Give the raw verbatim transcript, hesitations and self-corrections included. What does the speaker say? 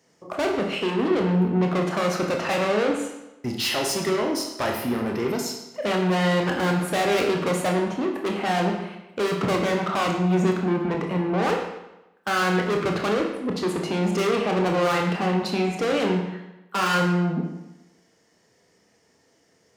Quite a few, and Nick will tell us what the title is. The Chelsea Girls by Fiona Davis. And then on Saturday, April seventeenth, we have a program called Music, Movement, and More. On April twentieth, which is a Tuesday, we have another Rhyme Time Tuesday, and on